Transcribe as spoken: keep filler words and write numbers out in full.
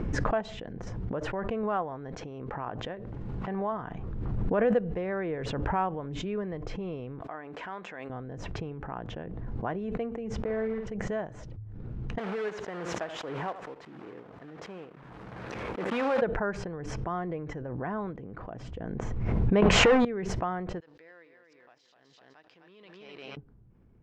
Questions. What's working well on the team project and why? What are the barriers or problems you and the team are encountering on this team project? Why do you think these barriers exist? And who has been especially helpful to you and the team? If you were the person responding to the rounding questions, make sure you respond to the barriers questions by communicating